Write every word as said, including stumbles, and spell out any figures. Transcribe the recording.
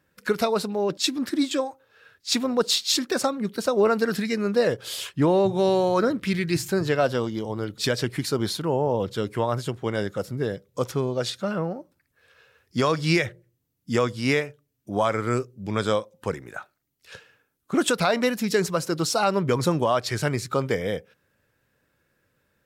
그렇다고 해서 뭐 집은 드리죠. 집은 뭐 칠 대 삼, 육 대 사 원하는 대로 드리겠는데 요거는 비리 리스트는 제가 저기 오늘 지하철 퀵 서비스로 저 교황한테 좀 보내야 될 것 같은데 어떻게 하실까요? 여기에 여기에 와르르 무너져 버립니다. 그렇죠. 다인베리트 입장에서 봤을 때도 쌓아놓은 명성과 재산이 있을 건데